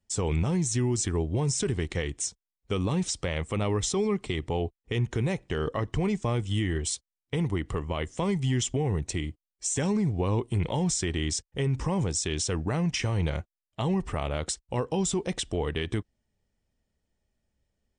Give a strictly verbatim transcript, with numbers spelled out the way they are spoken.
So nine thousand one certificates. The lifespan for our solar cable and connector are twenty-five years, and we provide five years warranty, selling well in all cities and provinces around China. Our products are also exported to